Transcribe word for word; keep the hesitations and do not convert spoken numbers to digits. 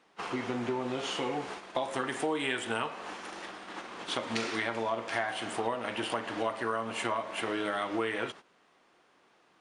We've been doing this for about thirty-four years now. Something that we have a lot of passion for, and I'd just like to walk you around the shop, show you our wares.